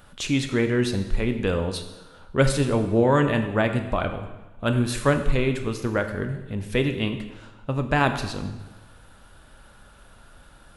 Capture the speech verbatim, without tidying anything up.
cheese graters, and paid bills, rested a worn and ragged Bible, on whose front page was the record, in faded ink, of a baptism